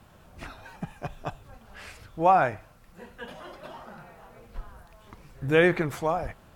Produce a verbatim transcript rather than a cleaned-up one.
Why? They can fly.